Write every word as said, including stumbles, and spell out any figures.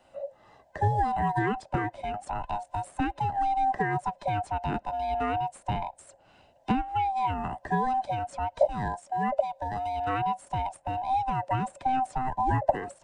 Currently, large bowel cancer is the second leading cause of cancer death in the United States. Every year, colon cancer kills more people in the United States than either breast cancer or prostate